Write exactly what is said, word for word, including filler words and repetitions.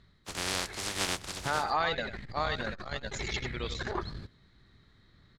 Ha aynen aynen aynen seçim bürosu.